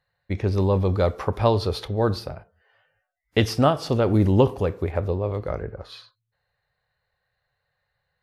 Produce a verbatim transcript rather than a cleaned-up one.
because the love of God propels us towards that. It's not so that we look like we have the love of God in us.